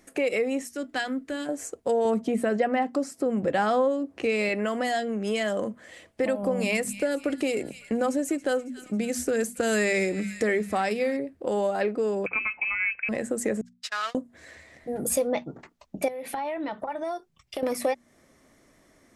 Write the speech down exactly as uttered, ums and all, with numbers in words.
que he visto tantas o quizás ya me he acostumbrado que no me dan miedo, pero con Oh, esta, porque no sé si te has visto esta de Terrifier o algo, eso si has escuchado. se me, Terrifier, me acuerdo que me suena